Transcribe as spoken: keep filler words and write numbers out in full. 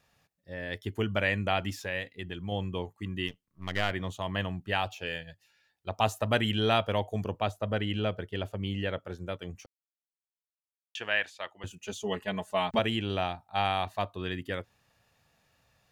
eh, che quel brand ha di sé e del mondo. Quindi magari, non so, a me non piace la pasta Barilla, però compro pasta Barilla perché la famiglia è rappresentata in un certo viceversa, come è successo qualche anno fa. Barilla ha fatto delle dichiarazioni